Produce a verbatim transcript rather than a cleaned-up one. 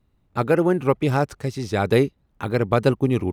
اگر وۄنۍ رۄپیہِ ہَتھ کھسہِ زیادے اگر بدل کُنہِ روٗٹہٕ